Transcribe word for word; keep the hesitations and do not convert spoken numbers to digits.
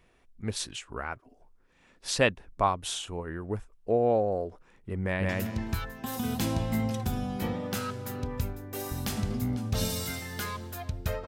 Missus Rattle, said Bob Sawyer with all imagination.